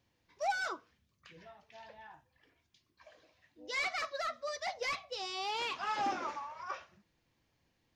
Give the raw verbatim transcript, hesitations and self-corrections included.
Jangan sapu-sapu itu jadi.